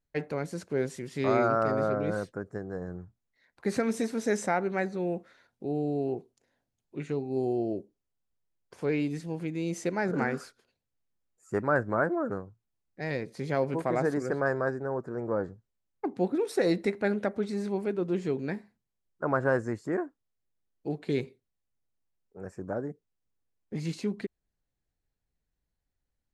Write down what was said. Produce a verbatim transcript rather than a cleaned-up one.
Python, essas coisas, se você entende sobre Ah, isso. tô entendendo. Porque eu não sei se você sabe, mas o, o, o jogo foi desenvolvido em C++. C++, mano? É, você já ouviu Por que falar seria C++ sobre... e não outra linguagem? Um pouco, não sei, tem que perguntar pro desenvolvedor do jogo, né? Não, mas já existia O quê? na cidade? Existiu o quê?